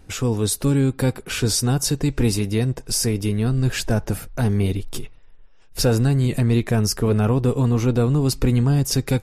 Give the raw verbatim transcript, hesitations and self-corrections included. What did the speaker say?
шел в историю как шестнадцатый президент Соединенных Штатов Америки. В сознании американского народа он уже давно воспринимается как